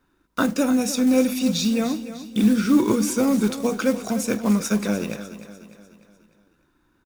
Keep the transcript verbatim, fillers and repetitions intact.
International fidjien, il joue au sein de trois clubs français pendant sa carrière.